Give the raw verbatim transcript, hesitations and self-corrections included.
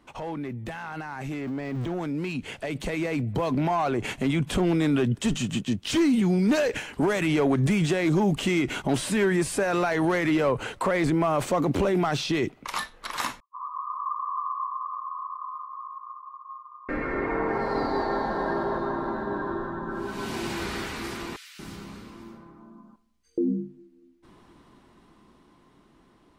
Holding it down out here, man, doing me, A K A Buck Marley, and you tune in to G-Unit Radio with D J Who Kid on Sirius Satellite Radio. Crazy motherfucker, play my shit.